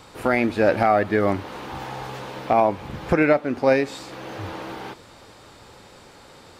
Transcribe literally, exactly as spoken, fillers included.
frames yet, how I do them. I'll put it up in place,